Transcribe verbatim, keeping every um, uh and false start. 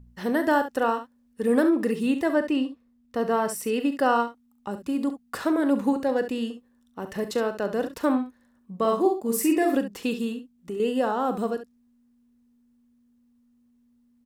धनदात्रा ऋणं गृहीतवती तदा सेविका अतिदुःखम् अनुभूतवती, अथ च तदर्थं बहुकुसीदवृद्धिः देया अभवत्।